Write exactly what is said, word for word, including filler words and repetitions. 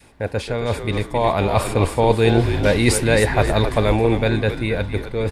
نتشرف بلقاء الأخ الفاضل رئيس لائحة القلمون بلدة الدكتور